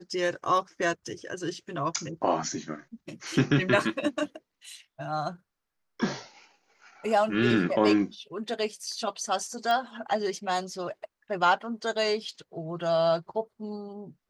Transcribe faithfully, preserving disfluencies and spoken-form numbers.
studiert, auch fertig. Also ich bin auch nicht. Oh, sicher. Ja. Ja, und mm, welche Unterrichtsjobs hast du da? Also ich meine so Privatunterricht oder Gruppen